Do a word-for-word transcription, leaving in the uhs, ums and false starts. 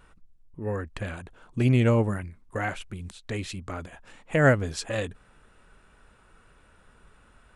roared Tad, leaning over and grasping Stacy by the hair of his head.